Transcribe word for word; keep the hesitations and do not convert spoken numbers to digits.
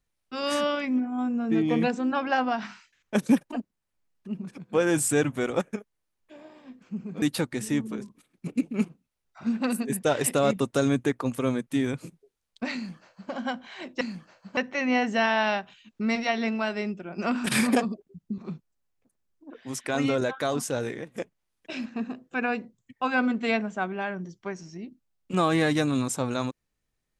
Uy, no, no, no, con Sí, razón no hablaba. puede ser, pero he dicho que sí, pues. Está, estaba Y totalmente comprometido. ya tenías ya media lengua adentro, ¿no? Buscando Oye, la causa de... pero obviamente ya nos hablaron después, ¿o sí? No, ya, ya no nos hablamos.